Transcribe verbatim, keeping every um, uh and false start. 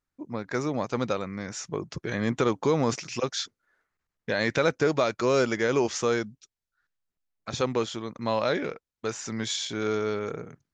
مركزه معتمد على الناس برضه، يعني انت لو الكوره ما وصلتلكش، يعني تلات ارباع الكور اللي جايله اوف سايد عشان برشلونه، ما هو ايوه، بس مش